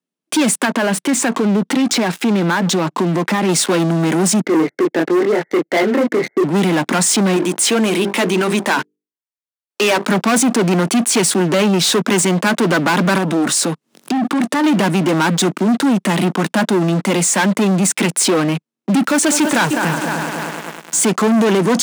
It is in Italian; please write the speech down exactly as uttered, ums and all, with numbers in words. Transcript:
Chi è stata la stessa conduttrice a fine maggio a convocare i suoi numerosi telespettatori a settembre per seguire la prossima edizione ricca di novità. E a proposito di notizie sul Daily Show presentato da Barbara D'Urso, il portale davidemaggio punto it ha riportato un'interessante indiscrezione. Di cosa si tratta? Secondo le voci